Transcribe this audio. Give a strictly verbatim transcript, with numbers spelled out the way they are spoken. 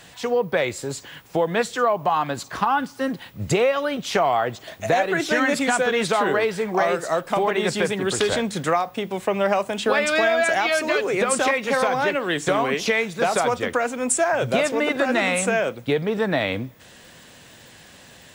basis for Mister Obama's constant daily charge that Everything insurance that companies are raising rates are, are companies using rescission to drop people from their health insurance wait, wait, plans? Wait, wait, Absolutely. Don't, don't change the subject. Recently, don't change the that's subject. That's what the president said. That's Give what me the, the name. Said. Give me the name